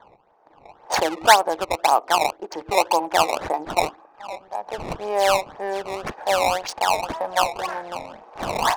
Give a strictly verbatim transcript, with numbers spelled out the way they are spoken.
前兆的这个祷告一直做工在我身上。That the fear of food was first, I was in my women. So I